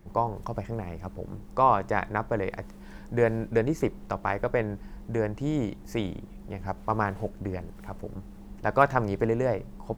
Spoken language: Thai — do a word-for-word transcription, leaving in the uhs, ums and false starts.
กล้องเข้าไปข้างในครับผมก็จะนับไปเลยเดือนเดือนที่สิบต่อไปก็เป็นเดือนที่สี่เนี่ยครับประมาณหกเดือนครับผมแล้วก็ทำอย่างนี้ไปเรื่อยๆครบ